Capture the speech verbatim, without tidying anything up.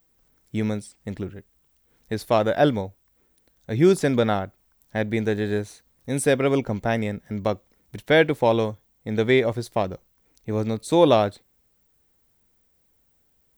humans included. His father Elmo, a huge Saint Bernard, had been the judge's inseparable companion and buck, bid fair to follow in the way of his father. He was not so large